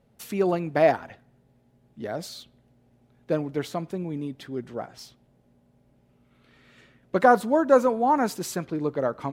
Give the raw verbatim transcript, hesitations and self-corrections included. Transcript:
feeling bad, yes, then there's something we need to address. But God's Word doesn't want us to simply look at our comfort